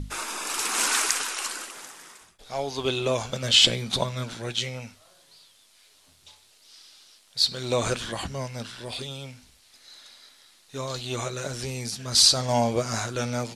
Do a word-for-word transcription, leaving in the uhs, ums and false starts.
أعوذ بالله من الشيطان الرجيم. بسم الله الرحمن الرحيم. يا أيها العزيز مسنا وأهلنا